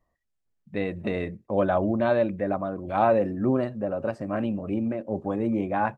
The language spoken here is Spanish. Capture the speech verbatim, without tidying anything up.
de, de, o la una del- de la madrugada del lunes de la otra semana y morirme, o puede llegar